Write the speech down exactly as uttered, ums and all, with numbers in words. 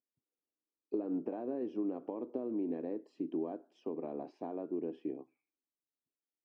L'entrada és una porta al minaret situat sobre la sala d'oració.